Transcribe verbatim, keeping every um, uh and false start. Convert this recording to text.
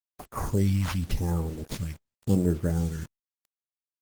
crazy town that's like underground or